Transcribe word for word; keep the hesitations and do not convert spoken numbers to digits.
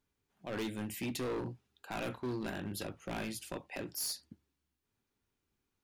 or even fetal caracal lambs are prized for pelts.